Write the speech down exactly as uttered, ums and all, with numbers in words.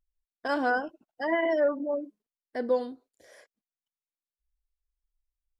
Aham. É, eu vou é bom.